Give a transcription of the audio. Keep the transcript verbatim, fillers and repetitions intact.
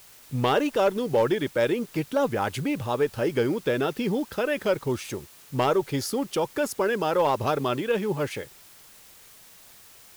મારી કારનું body repairing કેટલા વાજબી ભાવે થઈ ગયું તેનાથી હું ખરેખર ખુશ છું. મારું ખિસ્સું ચોક્કસપણે મારો આભાર માની રહ્યું હશે.